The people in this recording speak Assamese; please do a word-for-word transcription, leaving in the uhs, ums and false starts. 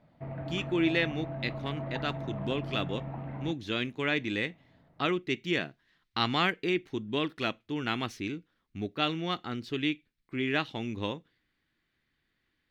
কি কৰিলে মোক এখন এটা ফুটবল ক্লাবত মোক জইন কৰাই দিলে আৰু তেতিয়া আমাৰ এই ফুটবল ক্লাবটোৰ নাম আছিল মুকালমুৱা আঞ্চলিক ক্ৰীড়া সংঘ